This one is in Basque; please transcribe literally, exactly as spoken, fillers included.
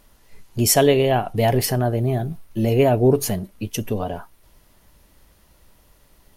Gizalegea beharrizana denean, legea gurtzen itsutu gara.